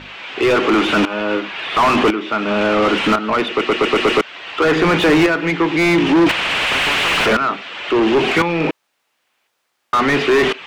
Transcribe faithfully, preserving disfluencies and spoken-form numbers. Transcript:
Air pollution है, sound pollution है और इतना नॉइस। तो ऐसे में चाहिए आदमी को कि वो है ना, तो वो क्यों सामने से